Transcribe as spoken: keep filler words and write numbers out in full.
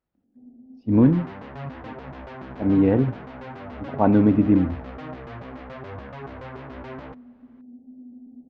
Simoun, parmi elles, on croit nommer des démons.